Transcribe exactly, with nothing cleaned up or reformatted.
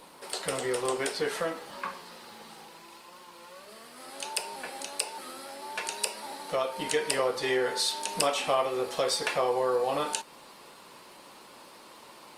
It's going to be a little bit different. But you get the idea, it's much harder to place the car where I want it.